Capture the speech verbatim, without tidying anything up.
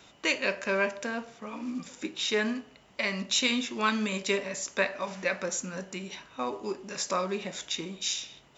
Take a character from fiction and change one major aspect of their personality. How would the story have changed?